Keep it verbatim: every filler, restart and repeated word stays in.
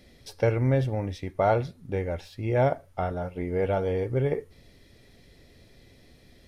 Els termes municipals de Garcia a la Ribera d'Ebre.